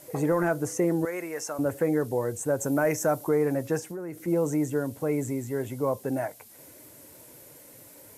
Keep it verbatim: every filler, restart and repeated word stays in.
because you don't have the same radius on the fingerboard. So that's a nice upgrade, and it just really feels easier and plays easier as you go up the neck.